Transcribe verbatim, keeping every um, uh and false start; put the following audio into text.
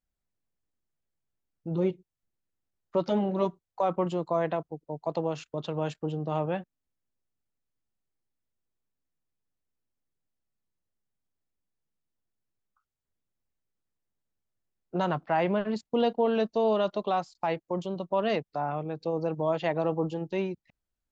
দুই প্রথম গ্রুপ কয় পর্যন্ত, কয়টা প- কত বয়স বছর বয়স পর্যন্ত হবে? না না, প্রাইমারি স্কুলে করলে তো ওরা তো ক্লাস ফাইভ পর্যন্ত পড়ে, তাহলে তো ওদের বয়স এগারো পর্যন্তই